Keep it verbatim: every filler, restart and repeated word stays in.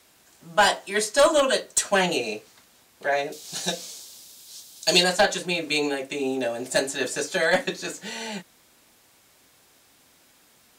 but you're still a little bit twangy, right? I mean, that's not just me being like the, you know, insensitive sister. It's just...